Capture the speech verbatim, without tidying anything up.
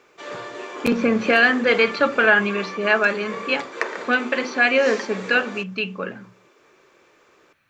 Licenciado en Derecho por la Universidad de Valencia, fue empresario del sector vitícola.